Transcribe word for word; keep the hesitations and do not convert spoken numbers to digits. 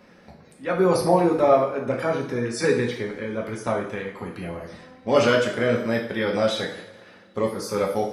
Ja bih vas molio da, da kažete sve dečke da predstavite koji pjevaju. Može, ja ću krenuti najprije od našeg profesora